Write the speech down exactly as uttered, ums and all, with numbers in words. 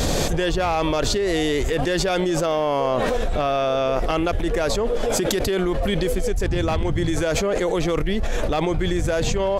déjà en marché et est déjà mise en, euh, en application. Ce qui était le plus difficile, c'était la mobilisation, et aujourd'hui la mobilisation